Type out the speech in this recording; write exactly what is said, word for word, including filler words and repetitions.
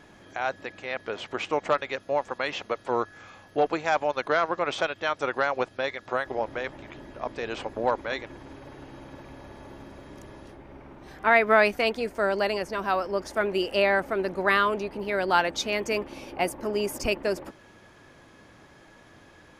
at the campus. We're still trying to get more information, but for what we have on the ground, we're going to send it down to the ground with Megan Pringle, and maybe you can update us on more. Megan. All right, Roy, thank you for letting us know how it looks from the air. From the ground, you can hear a lot of chanting as police take those